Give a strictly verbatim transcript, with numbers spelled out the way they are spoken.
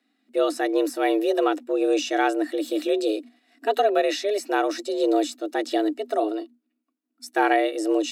Пес одним своим видом отпугивающий разных лихих людей, которые бы решились нарушить одиночество Татьяны Петровны. Старая измученная